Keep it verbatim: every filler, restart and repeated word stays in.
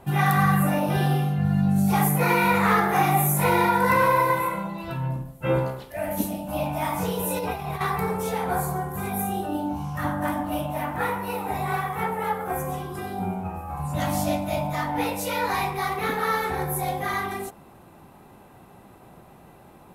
Peče léta na Vánoce, Vánoce.